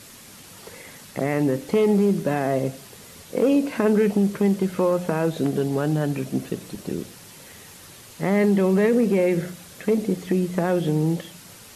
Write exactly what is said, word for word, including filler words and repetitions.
and attended by eight hundred twenty-four thousand one hundred fifty-two. And although we gave twenty-three thousand